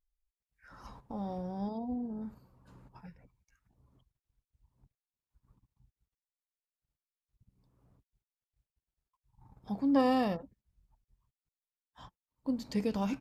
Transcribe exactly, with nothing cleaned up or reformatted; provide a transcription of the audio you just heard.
어, 봐야 돼. 아, 근데, 근데 되게 다